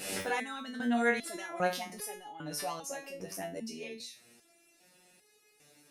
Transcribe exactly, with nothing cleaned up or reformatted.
But I know I'm in the minority for that one. I can't defend that one as well as I can defend the D H.